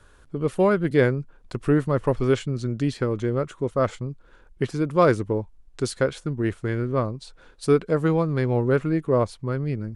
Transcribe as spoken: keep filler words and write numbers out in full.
But before I begin to prove my propositions in detailed geometrical fashion, it is advisable to sketch them briefly in advance, so that everyone may more readily grasp my meaning.